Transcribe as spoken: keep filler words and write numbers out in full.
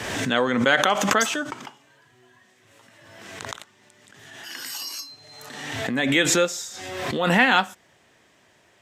Now we're going to back off the pressure. And that gives us one half